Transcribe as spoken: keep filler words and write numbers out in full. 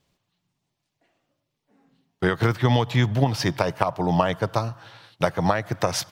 Păi eu cred că e un motiv bun să-i tai capul lui maică-ta, dacă maică-ta